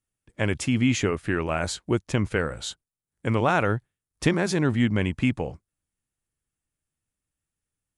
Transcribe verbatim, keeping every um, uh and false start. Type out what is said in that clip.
and a T V show Fear Less with Tim Ferriss. In the latter, Tim has interviewed many people,